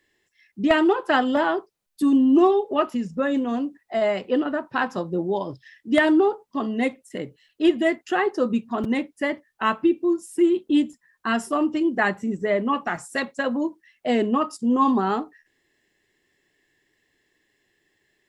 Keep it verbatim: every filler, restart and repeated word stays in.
They are not allowed to know what is going on uh, in other parts of the world. They are not connected. If they try to be connected, our people see it as something that is uh, not acceptable and not normal.